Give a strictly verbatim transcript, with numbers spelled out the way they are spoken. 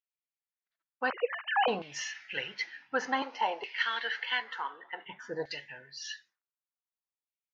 Wessex Trains fleet was maintained at Cardiff Canton and Exeter depots.